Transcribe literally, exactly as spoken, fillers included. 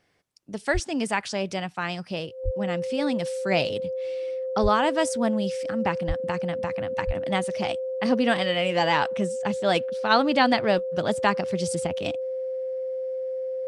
the first thing is actually identifying, okay, when I'm feeling afraid, a lot of us, when we, f- I'm backing up, backing up, backing up, backing up, and that's okay. I hope you don't edit any of that out because I feel like follow me down that road, but let's back up for just a second.